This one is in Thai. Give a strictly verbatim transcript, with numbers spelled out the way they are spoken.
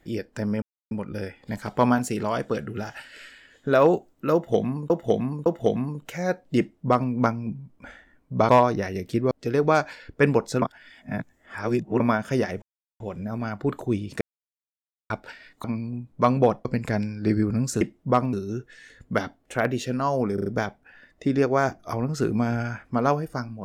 ละเอียดเต็มไปหมดเลยนะครับประมาณสี่ร้อยเปิดดูละแล้วแล้วผมแล้วผมแล้วผมแค่หยิบบางบางบางก็อย่าอย่าคิดว่าจะเรียกว่าเป็นบทสรุปหาวิธีมาขยายผลเอามาพูดคุยกันครับบางบทก็เป็นการรีวิวหนังสือบางหรือแบบ traditional หรือแบบที่เรียกว่าเอาหนังสือมามาเล่าให้ฟังหมด